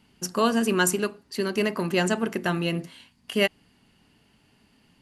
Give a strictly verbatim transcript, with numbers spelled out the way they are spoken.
cosas y más si, lo, si uno tiene confianza porque también queda